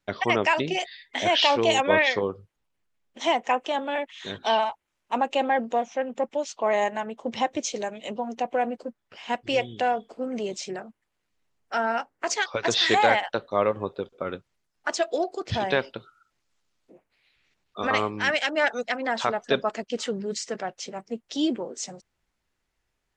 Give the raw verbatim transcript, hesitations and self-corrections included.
এখন হ্যাঁ আপনি কালকে হ্যাঁ একশো কালকে আমার বছর হ্যাঁ কালকে আমার একশো আহ আমাকে আমার বয়ফ্রেন্ড প্রপোজ করে and আমি খুব হ্যাপি ছিলাম এবং তারপর আমি খুব হ্যাপি হুম, একটা ঘুম দিয়েছিলাম। আহ আচ্ছা হয়তো আচ্ছা সেটা হ্যাঁ একটা কারণ হতে পারে। আচ্ছা ও কোথায়? সেটা একটা মানে আম, আমি আমি আমি না আসলে থাকতে আপনার কথা কিছু বুঝতে পারছি না, আপনি কি বলছেন?